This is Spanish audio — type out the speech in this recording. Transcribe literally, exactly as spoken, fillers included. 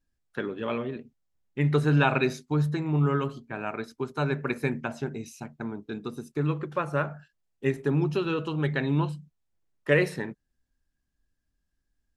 se los lleva al baile. Entonces, la respuesta inmunológica, la respuesta de presentación, exactamente. Entonces, ¿qué es lo que pasa? Este, muchos de otros mecanismos crecen.